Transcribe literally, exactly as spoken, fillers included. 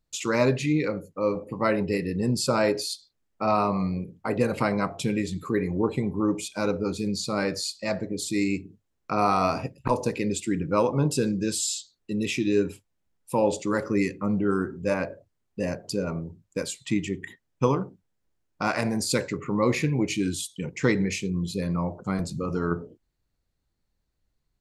strategy of, of providing data and insights, um, identifying opportunities and creating working groups out of those insights, advocacy, uh, health tech industry development. And this initiative falls directly under that, that, um, that strategic pillar. Uh, and then sector promotion, which is, you know, trade missions and all kinds of other